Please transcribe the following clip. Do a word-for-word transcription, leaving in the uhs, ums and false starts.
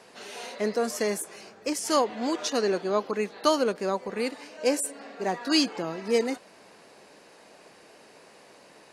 Entonces, eso, mucho de lo que va a ocurrir, todo lo que va a ocurrir es gratuito. Y en